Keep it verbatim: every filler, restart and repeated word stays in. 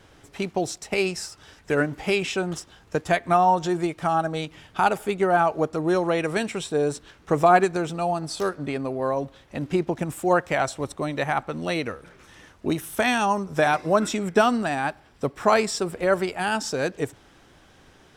People's tastes, their impatience, the technology, the economy, how to figure out what the real rate of interest is, provided there's no uncertainty in the world and people can forecast what's going to happen later. We found that once you've done that, the price of every asset, if